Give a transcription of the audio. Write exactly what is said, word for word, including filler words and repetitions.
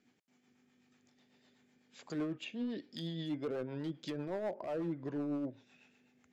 включи игры не кино а игру